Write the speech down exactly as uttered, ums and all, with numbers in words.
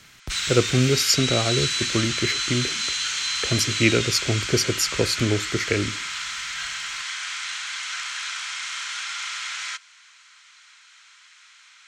Bei der Bundeszentrale für politische Bildung kann sich jeder das Grundgesetz kostenlos bestellen.